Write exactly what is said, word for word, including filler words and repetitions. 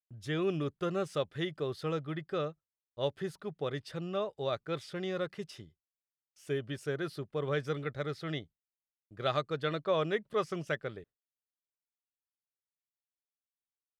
ଯେଉଁ ନୂତନ ସଫେଇ କୌଶଳଗୁଡ଼ିକ ଅଫିସକୁ ପରିଚ୍ଛନ୍ନ ଓ ଆକର୍ଷଣୀୟ ରଖିଛି, ସେ ବିଷୟରେ ସୁପରଭାଇଜରଙ୍କଠାରୁ ଶୁଣି ଗ୍ରାହକ ଜଣକ ଅନେକ ପ୍ରଶଂସା କଲେ।